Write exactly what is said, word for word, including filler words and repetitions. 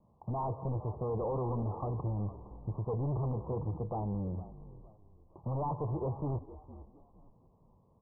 And I finished the story, the older woman hugged him, and she said, "You can come to church and sit by me." And when he asked if, he, if she was